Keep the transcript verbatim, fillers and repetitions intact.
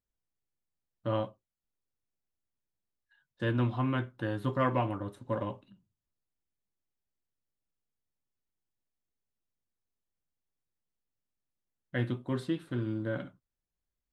اه. سيدنا محمد ذكر أربع مرات في القرآن. آية الكرسي في ال...